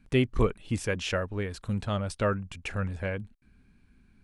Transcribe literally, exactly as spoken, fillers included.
"Stay put," he said sharply as Quintana started to turn his head.